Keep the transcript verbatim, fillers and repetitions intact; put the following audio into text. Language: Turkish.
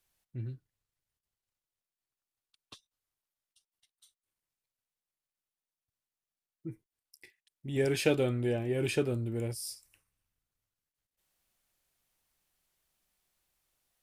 Hı hı. Bir yarışa döndü yani. Yarışa döndü biraz.